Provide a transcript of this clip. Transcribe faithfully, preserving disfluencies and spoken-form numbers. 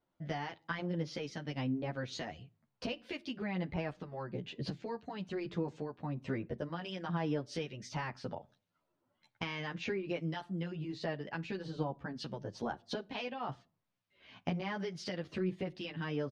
that, I'm going to say something I never say. Take fifty grand and pay off the mortgage. It's a four point three to a four point three, but the money in the high yield savings taxable. And I'm sure you get nothing, no use out of it. I'm sure this is all principal that's left. So pay it off. And now that instead of three fifty in high yield